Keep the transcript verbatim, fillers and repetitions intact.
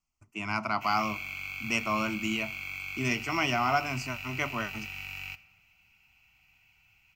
tiene atrapado de todo el día. Y de hecho me llama la atención que pues